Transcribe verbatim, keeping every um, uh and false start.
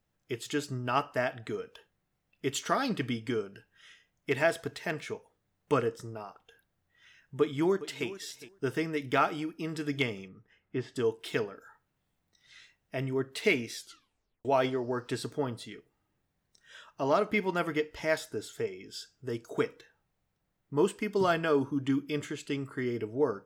It's just not that good. It's trying to be good. It has potential, but it's not. But your but taste, your ta- the thing that got you into the game, is still killer. And your taste, why your work disappoints you. A lot of people never get past this phase. They quit. Most people I know who do interesting creative work